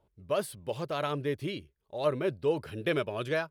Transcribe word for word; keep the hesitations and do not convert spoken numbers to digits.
بس بہت آرام دہ تھی اور میں دو گھنٹے میں پہنچ گیا۔